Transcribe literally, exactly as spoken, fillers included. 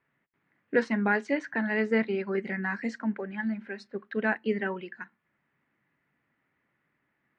Los embalses, canales de riego y drenajes componían la infraestructura hidráulica.